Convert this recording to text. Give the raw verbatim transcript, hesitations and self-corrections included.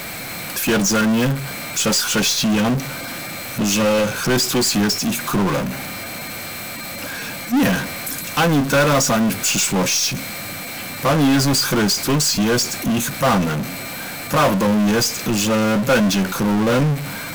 twierdzenie przez chrześcijan, że Chrystus jest ich królem. Nie, ani teraz, ani w przyszłości. Pan Jezus Chrystus jest ich Panem. Prawdą jest, że będzie królem